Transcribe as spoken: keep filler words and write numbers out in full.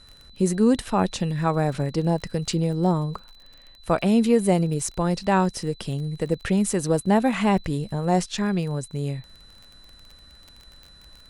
His good fortune, however, did not continue long, for envious enemies pointed out to the King that the Princess was never happy unless Charming was near.